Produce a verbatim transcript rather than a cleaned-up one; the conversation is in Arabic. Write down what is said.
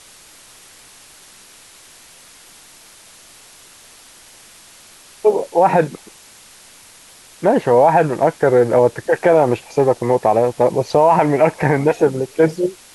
واحد. ماشي، هو واحد من اكتر، هو كده كده مش هحسب لك النقطة عليا، بس هو واحد من اكتر الناس اللي كسبوا.